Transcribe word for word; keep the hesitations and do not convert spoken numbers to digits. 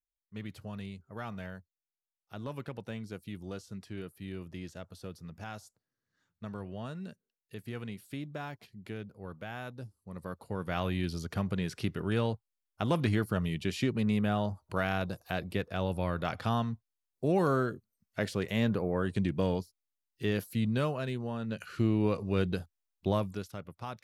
maybe twenty, around there. I'd love a couple things if you've listened to a few of these episodes in the past. Number one, if you have any feedback, good or bad, one of our core values as a company is keep it real. I'd love to hear from you. Just shoot me an email, brad at get elevar dot com, or actually, and or you can do both. If you know anyone who would love this type of podcast,